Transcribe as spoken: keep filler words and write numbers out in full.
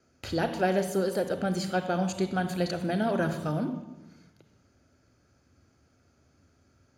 Platt, weil das so ist, als ob man sich fragt, warum steht man vielleicht auf Männer oder Frauen?